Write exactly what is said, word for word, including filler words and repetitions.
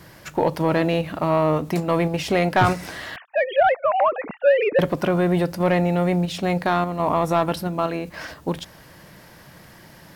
trošku otvorený uh, tým novým myšlienkám. Potrebuje byť otvorený novým myšlienkám, no a záver sme mali určite